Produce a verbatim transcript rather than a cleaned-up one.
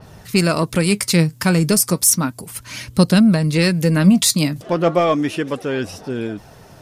Chwilę o projekcie Kalejdoskop Smaków. Potem będzie dynamicznie. Podobało mi się, bo to jest